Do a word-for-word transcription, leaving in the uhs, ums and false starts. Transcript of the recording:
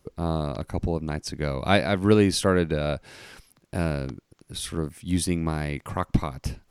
uh, a couple of nights ago. I, I've really started uh, uh, sort of using my crock pot